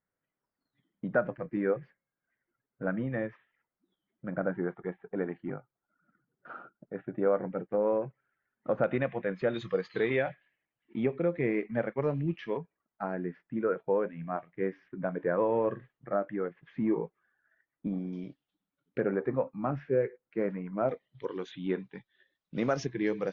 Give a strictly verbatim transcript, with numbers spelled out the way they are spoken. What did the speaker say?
y tantos partidos, Lamine es, me encanta decir esto, que es el elegido. Este tío va a romper todo. O sea, tiene potencial de superestrella. Y yo creo que me recuerda mucho al estilo de juego de Neymar, que es gambeteador, rápido, efusivo. Y, pero le tengo más fe que a Neymar por lo siguiente. Neymar se crió en Brasil.